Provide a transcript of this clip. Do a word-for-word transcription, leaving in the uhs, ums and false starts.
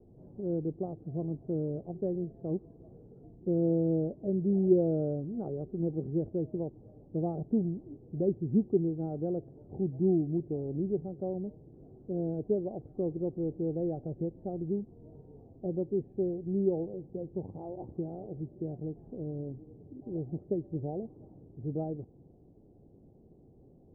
uh, de plaatsvervangend uh, afdelingshoofd. Uh, en die, uh, nou ja, toen hebben we gezegd, weet je wat, we waren toen een beetje zoekende naar welk goed doel moet er nu weer gaan komen. Uh, toen hebben we afgesproken dat we het uh, W A K Z zouden doen. En dat is uh, nu al, ik denk toch gauw acht jaar of iets dergelijks. Uh, dat is nog steeds bevallen. Dus we blijven